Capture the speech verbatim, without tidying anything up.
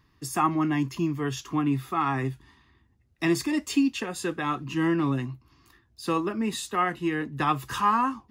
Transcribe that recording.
Psalm one nineteen, verse twenty-five, and it's going to teach us about journaling. So let me start here. Davka